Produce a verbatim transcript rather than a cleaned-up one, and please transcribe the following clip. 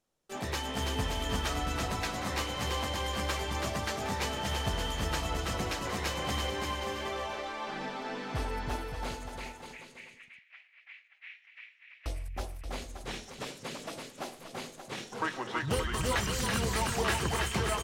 Frequency.